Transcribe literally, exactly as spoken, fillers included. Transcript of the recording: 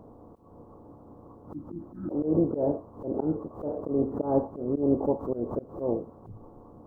Lady Death then unsuccessfully tries to reincorporate her soul.